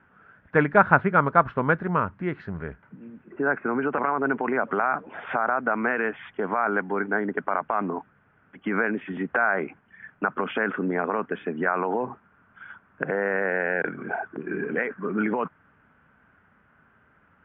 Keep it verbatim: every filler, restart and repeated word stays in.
Τελικά χαθήκαμε κάπου στο μέτρημα. Τι έχει συμβεί? Κοιτάξτε, νομίζω τα πράγματα είναι πολύ απλά. σαράντα μέρες και βάλε, μπορεί να είναι και παραπάνω. Η κυβέρνηση ζητάει να προσέλθουν οι αγρότες σε διάλογο. Ε, ε, λιγότερο